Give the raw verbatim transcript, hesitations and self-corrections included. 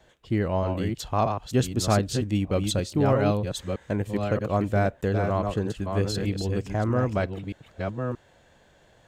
here on the top, just besides the website U R L. And if you click on that, there's an option to disable the camera by